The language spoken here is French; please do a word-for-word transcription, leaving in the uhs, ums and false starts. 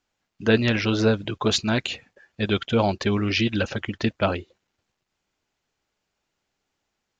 Daniel-Joseph de Cosnac est docteur en théologie de la faculté de Paris.